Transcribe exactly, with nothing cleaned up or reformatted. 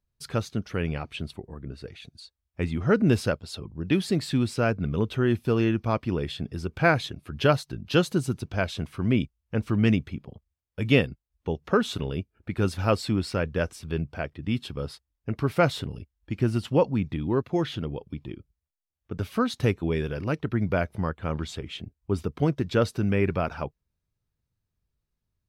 custom training options for organizations. As you heard in this episode, reducing suicide in the military-affiliated population is a passion for Justin, just as it's a passion for me and for many people. Again, both personally, because of how suicide deaths have impacted each of us, and professionally, because it's what we do or a portion of what we do. But the first takeaway that I'd like to bring back from our conversation was the point that Justin made about how